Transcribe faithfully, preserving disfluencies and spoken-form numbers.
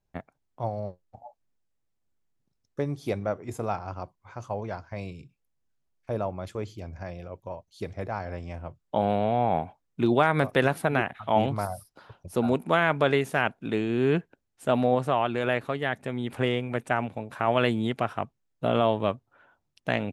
ฮะอ๋อเป็นเขียนแบบอิสระครับถ้าเขาอยากให้ให้เรามาช่วยเขียนให้แล้วก็เขียนให้ได้อะไรเงี้ยครับอ๋อหรือว่ามันก็เป็นลักษณะของลูกค้าบีบมาสมมุติว่าบริษัทหรือสโมสรหรืออะไรเขาอยากจะมีเพลงประจำของเขาอะไรอย่างนี้ป่ะครับแล้วเราแบบแต่ง